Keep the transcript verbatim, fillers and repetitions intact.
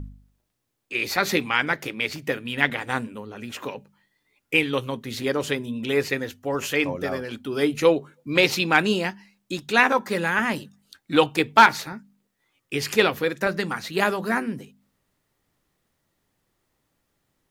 esa semana que Messi termina ganando la Leagues Cup, en los noticieros en inglés, en Sports Center, en el Today Show, Messi manía, y claro que la hay. Lo que pasa es que la oferta es demasiado grande.